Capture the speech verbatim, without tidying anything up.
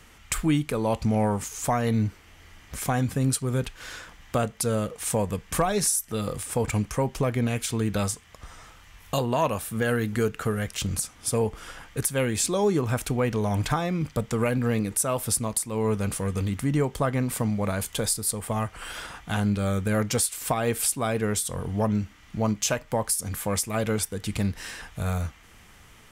tweak a lot more fine fine things with it. But uh, for the price, the Photon Pro plugin actually does a lot of very good corrections. So it's very slow, you'll have to wait a long time, but the rendering itself is not slower than for the Neat Video plugin from what I've tested so far. And uh, there are just five sliders or one one checkbox and four sliders that you can uh,